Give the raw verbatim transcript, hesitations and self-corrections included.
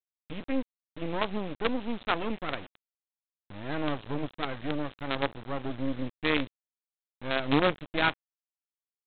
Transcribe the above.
item e nós não estamos instalando para isso. É, nós vamos fazer o nosso Carnaval Popular dois mil e vinte e seis é, no Anfiteatro